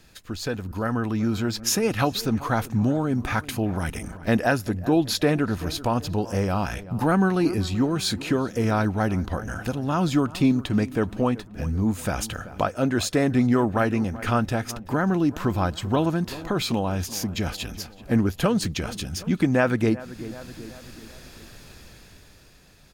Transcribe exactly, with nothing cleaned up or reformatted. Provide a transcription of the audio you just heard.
percent of Grammarly users say it helps them craft more impactful writing. And as the gold standard of responsible A I, Grammarly is your secure A I writing partner that allows your team to make their point and move faster. By understanding your writing and context, Grammarly provides relevant, personalized suggestions. And with Tone Suggestions, you can navigate